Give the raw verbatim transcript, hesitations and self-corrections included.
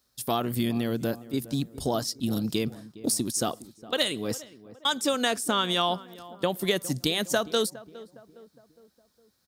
V O D review in there with the fifty plus Elim game. We'll see what's up. But anyways, until next time, y'all, don't forget to dance out those